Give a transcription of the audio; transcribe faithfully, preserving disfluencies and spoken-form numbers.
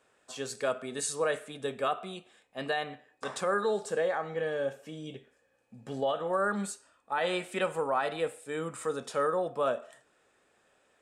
It's just guppy. This is what I feed the guppy. And then the turtle, today I'm gonna feed bloodworms. I feed a variety of food for the turtle, but